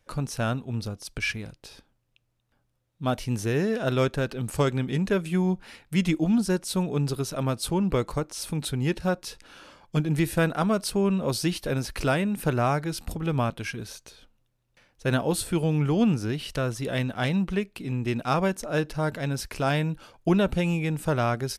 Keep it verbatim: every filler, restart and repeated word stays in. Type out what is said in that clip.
Konzernumsatz beschert. Martin Sell erläutert im folgenden Interview, wie die Umsetzung unseres Amazon-Boykotts funktioniert hat und inwiefern Amazon aus Sicht eines kleinen Verlages problematisch ist. Seine Ausführungen lohnen sich, da sie einen Einblick in den Arbeitsalltag eines kleinen, unabhängigen Verlages